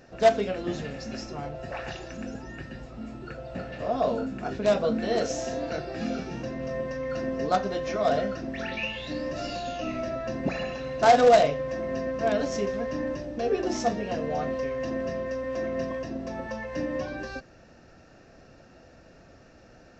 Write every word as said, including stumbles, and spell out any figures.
Definitely gonna lose rings this time. Oh, I forgot about this. Luck of the draw, eh? By the way, alright, let's see if maybe there's something I want here.